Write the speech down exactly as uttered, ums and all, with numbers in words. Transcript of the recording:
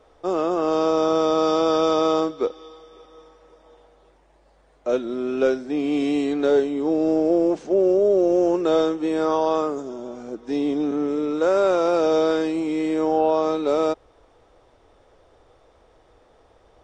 الذين يوفون بعهد الله ولا